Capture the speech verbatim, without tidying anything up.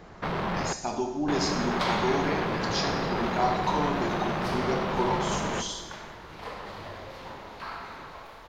È stato pure sviluppatore del centro di calcolo del computer Colossus.